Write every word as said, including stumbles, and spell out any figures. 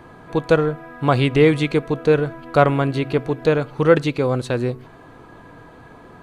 पुत्र महिदेव जी के पुत्र, करमन जी के पुत्र, हुरड़ जी के वंशज।